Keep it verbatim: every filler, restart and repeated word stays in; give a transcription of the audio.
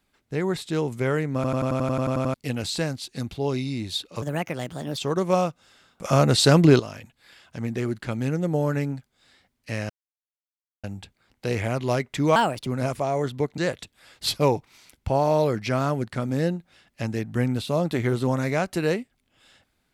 They were still very much, in a sense, employees of the record label. And it was sort of a an assembly line. I mean, they would come in in the morning, and and they had like two hours, two and a half hours booked it. So Paul or John would come in, and they'd bring the song to, here's the one I got today.